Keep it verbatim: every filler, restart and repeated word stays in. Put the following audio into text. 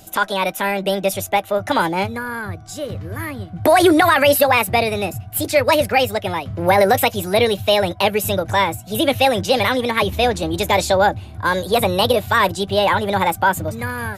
Talking out of turn, being disrespectful. Come on, man. Nah, Jit, lying. Boy, you know I raised your ass better than this. Teacher, what his grades looking like? Well, it looks like he's literally failing every single class. He's even failing gym, and I don't even know how you fail gym. You just gotta show up. Um, he has a negative five G P A. I don't even know how that's possible. Nah.